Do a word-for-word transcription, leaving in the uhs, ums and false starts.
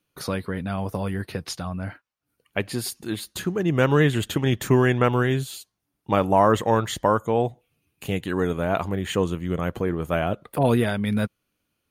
looks like right now with all your kits down there. I just, there's too many memories. There's too many touring memories. My Lars Orange Sparkle, can't get rid of that. How many shows have you and I played with that? Oh, yeah. I mean, that